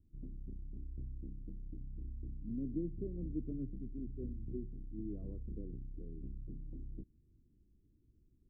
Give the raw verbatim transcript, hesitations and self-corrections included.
Negation of the Constitution which we ourselves frame.